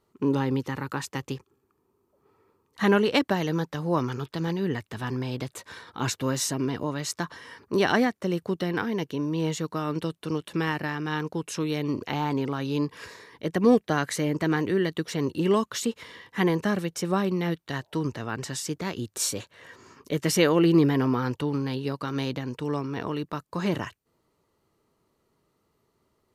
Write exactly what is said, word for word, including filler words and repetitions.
Vai mitä, rakas täti? Hän oli epäilemättä huomannut tämän yllättävän meidät astuessamme ovesta ja ajatteli, kuten ainakin mies, joka on tottunut määräämään kutsujen äänilajin, että muuttaakseen tämän yllätyksen iloksi hänen tarvitsi vain näyttää tuntevansa sitä itse, että se oli nimenomaan tunne, joka meidän tulomme oli pakko herättää.